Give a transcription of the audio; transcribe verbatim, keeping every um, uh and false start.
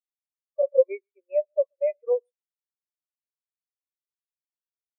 cuatro mil quinientos metros.